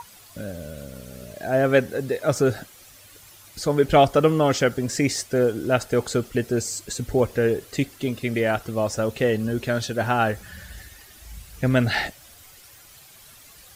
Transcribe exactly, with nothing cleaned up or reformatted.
Uh, jag vet, det, alltså som vi pratade om Norrköping sist, läste jag också upp lite supportertycken kring det, att det var så här, okej, okay, nu kanske det här, ja men